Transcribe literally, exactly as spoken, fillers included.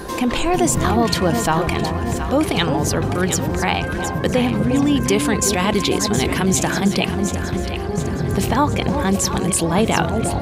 Compare this owl to a falcon. Both animals are birds of prey, but they have really different strategies when it comes to hunting. The falcon hunts when it's light out.